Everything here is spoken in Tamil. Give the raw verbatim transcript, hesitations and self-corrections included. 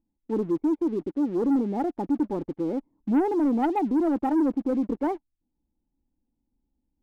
ஒரு விசேஷ வீட்டுக்கு ஒரு மணி நேரம் கட்டிட்டு போறதுக்கு மூணு மணி நேரம் பீரோவை திறந்து வச்சு தேடிட்டு இருக்க.